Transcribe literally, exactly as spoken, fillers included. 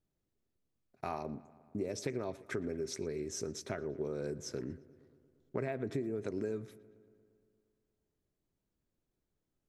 Um, yeah, it's taken off tremendously since Tiger Woods and what happened to you with the live.